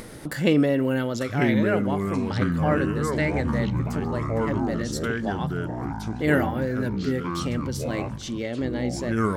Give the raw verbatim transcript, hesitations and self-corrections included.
came in when I was like, all right, I'm gonna walk from my car to this thing, and then it took like ten minutes to walk, you know, in a big campus like G M, and I said,